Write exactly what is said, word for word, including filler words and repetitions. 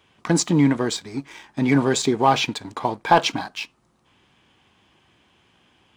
Princeton University and University of Washington called Patch Match.